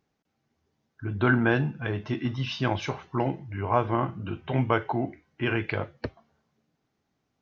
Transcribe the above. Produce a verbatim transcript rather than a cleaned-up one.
Le dolmen a été édifié en surplomb du ravin de Tombaco-e-Reka.